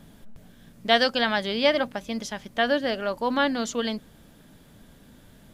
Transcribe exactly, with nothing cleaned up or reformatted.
Dado que la mayoría de los pacientes afectados de glaucoma no suelen